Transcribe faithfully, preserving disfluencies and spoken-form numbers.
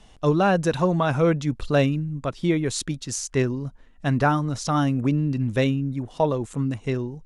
O lads, at home I heard you plain, but here your speech is still, and down the sighing wind in vain you hollo from the hill.